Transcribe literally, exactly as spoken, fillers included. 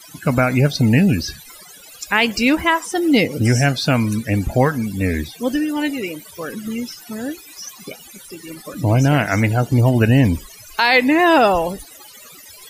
Talk about, you have some news. I do have some news. You have some important news. Well, do we want to do the important news first? Yeah, let's do the important Why news not? First. I mean, how can you hold it in? I know.